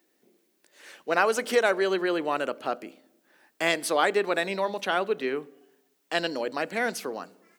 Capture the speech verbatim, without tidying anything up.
When I was a kid, I really, really wanted a puppy. And so I did what any normal child would do and annoyed my parents for one.